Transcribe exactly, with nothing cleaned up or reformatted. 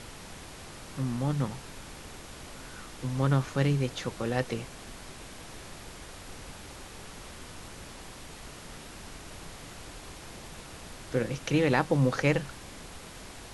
Un mono. Un mono afuera y de chocolate. Pero escríbela, pues, mujer.